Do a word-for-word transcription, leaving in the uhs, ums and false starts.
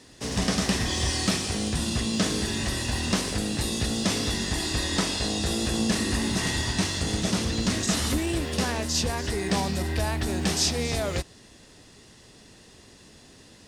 Jacket on the back of the chair.